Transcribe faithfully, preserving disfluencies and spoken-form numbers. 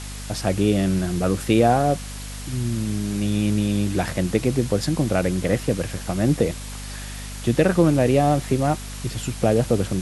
Pues aquí en Andalucía, ni, ni la gente que te puedes encontrar en Grecia perfectamente. Yo te recomendaría encima irse a sus playas porque son